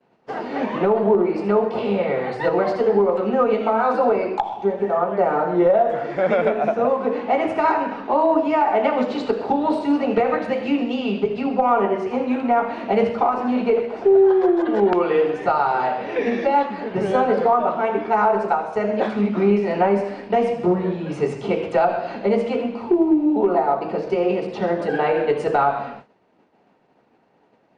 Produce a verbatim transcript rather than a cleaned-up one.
No worries, no cares. The rest of the world a million miles away. Drink it on down, yeah. It's so good. And it's gotten, oh yeah, and that was just the cool, soothing beverage that you need, that you wanted. It's in you now, and it's causing you to get cool inside. In fact, the sun has gone behind a cloud. It's about seventy-two degrees, and a nice, nice breeze has kicked up, and it's getting cool out because day has turned to night. It's about